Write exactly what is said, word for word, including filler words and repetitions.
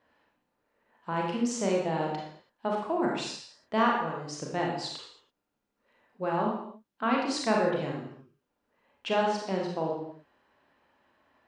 I can say that, of course, that one is the best. Well, I discovered him, just as Vol